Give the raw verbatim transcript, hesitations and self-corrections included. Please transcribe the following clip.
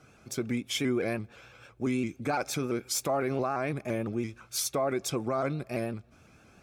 to beat you. And we got to the starting line and we started to run, and